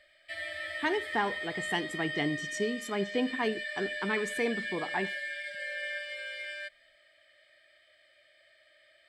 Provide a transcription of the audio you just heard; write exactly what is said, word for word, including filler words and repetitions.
kind of felt like a sense of identity. So I think I, and, and I was saying before that I